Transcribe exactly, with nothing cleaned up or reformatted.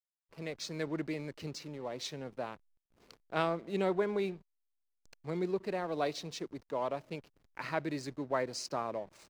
connection, there would have been the continuation of that. Um, you know, when we when we look at our relationship with God, I think a habit is a good way to start off.